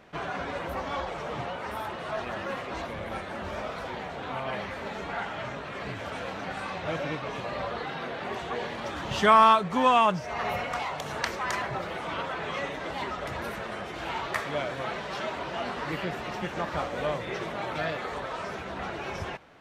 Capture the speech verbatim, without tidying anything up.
Shaw, go on. Yeah, because it's good knockout below.